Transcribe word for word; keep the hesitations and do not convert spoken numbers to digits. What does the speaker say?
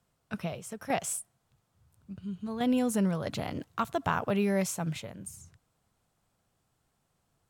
Okay, so Chris, millennials and religion. Off the bat, what are your assumptions?